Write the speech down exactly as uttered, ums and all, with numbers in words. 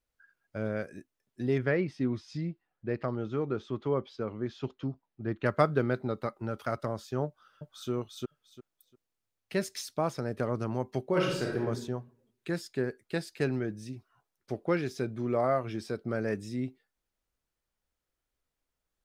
Euh, l'éveil, c'est aussi d'être en mesure de s'auto-observer, surtout, d'être capable de mettre notre, notre attention sur, sur, sur, sur qu'est-ce qui se passe à l'intérieur de moi, pourquoi j'ai cette émotion, qu'est-ce que, qu'est-ce qu'elle me dit, pourquoi j'ai cette douleur, j'ai cette maladie.